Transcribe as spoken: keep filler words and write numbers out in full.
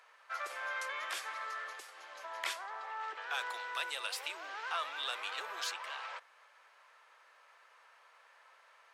Acompanya l'estiu amb la millor música.